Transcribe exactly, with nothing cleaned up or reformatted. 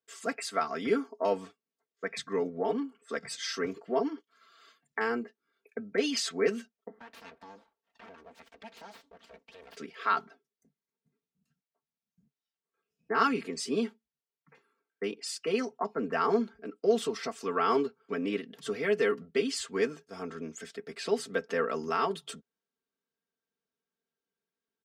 flex value of flex grow one, flex shrink one, and a base width we had. Now you can see they scale up and down and also shuffle around when needed. So here their base width is one hundred fifty pixels, but they're allowed to